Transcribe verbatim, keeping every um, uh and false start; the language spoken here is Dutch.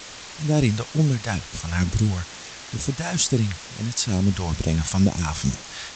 en daarin de onderduik van haar broer, de verduistering en het samen doorbrengen van de avond.